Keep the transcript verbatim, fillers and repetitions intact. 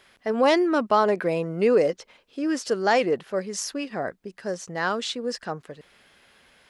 And when Mabanagrain knew it, he was delighted for his sweetheart, because now she was comforted.